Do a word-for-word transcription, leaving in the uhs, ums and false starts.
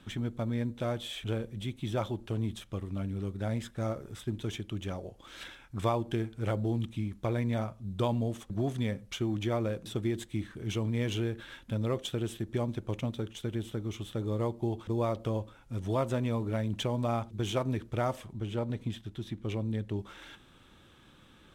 Musimy pamiętać, że Dziki Zachód to nic w porównaniu do Gdańska z tym, co się tu działo. Gwałty, rabunki, palenia domów, głównie przy udziale sowieckich żołnierzy. Ten rok czterdziesty piąty, początek czterdziestego szóstego roku była to władza nieograniczona, bez żadnych praw, bez żadnych instytucji porządnie tu